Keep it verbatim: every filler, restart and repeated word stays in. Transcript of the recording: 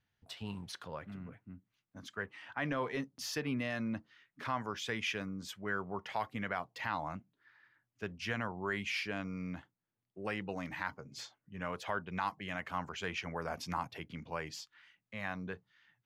teams collectively. Mm-hmm. That's great. I know it, sitting in conversations where we're talking about talent, the generation labeling happens. You know, it's hard to not be in a conversation where that's not taking place. And